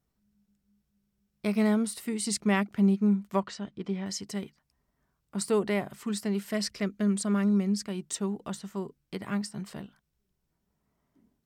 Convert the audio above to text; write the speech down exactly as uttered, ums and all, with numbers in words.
Jeg kan nærmest fysisk mærke, panikken vokser i det her citat. Og stå der fuldstændig fastklemt mellem så mange mennesker i et tog, og så få et angstanfald.